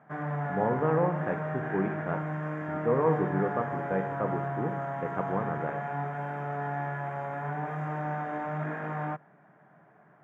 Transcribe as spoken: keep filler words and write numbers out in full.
মলদ্বাৰৰ চাক্ষুষ পৰীক্ষাত ভিতৰৰ গভীৰতাত লুকাই থকা বস্তু দেখা পোৱা নাযায়।